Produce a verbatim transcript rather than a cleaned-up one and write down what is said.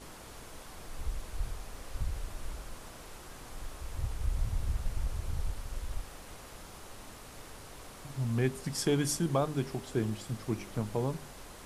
Matrix serisi ben de çok sevmiştim çocukken falan.